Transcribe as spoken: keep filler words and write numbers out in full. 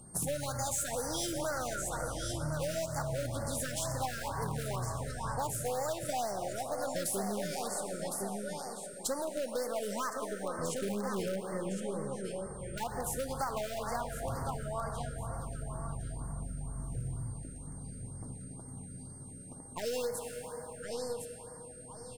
For uma dessa aí, mano. Eita, ponto desastrado, irmão. Qual foi, velho? Leva no meu silêncio. Chama o bombeiro aí, rápido, mano. Chama o bombeiro. Vai pro fundo da loja, fundo da loja. Aí, aí.